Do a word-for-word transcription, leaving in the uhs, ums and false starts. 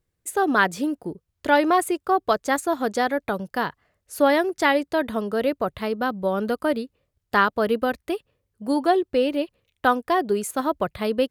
ସ ମାଝିଙ୍କୁ ତ୍ରୈମାସିକ ପଚାଶ ହଜାର ଟଙ୍କା ସ୍ୱୟଂଚାଳିତ ଢଙ୍ଗରେ ପଠାଇବା ବନ୍ଦ କରି ତା ପରିବର୍ତ୍ତେ ଗୁଗଲ ପେରେ ଟଙ୍କା ଦୁଇଶହ ପଠାଇବେ